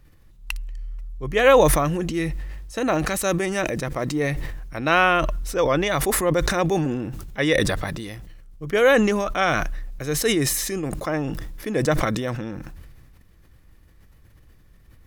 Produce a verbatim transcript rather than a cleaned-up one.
Obiara wɔ fa ahodie sɛ na ankasa benya agyapadeɛ anaa sɛ ɔne afoforo bɛka abom ayɛ agyapadeɛ. Obiara nni hɔ a ɛsɛ sɛ yɛsi no kwan fi n'agyapadeɛ ho.